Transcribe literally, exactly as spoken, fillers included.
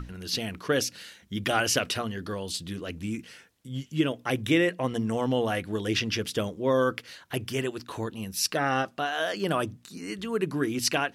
in the sand. Chris, you got to stop telling your girls to do like the you, you know, I get it on the normal like relationships don't work. I get it with Courtney and Scott, but uh, you know, I to a degree, Scott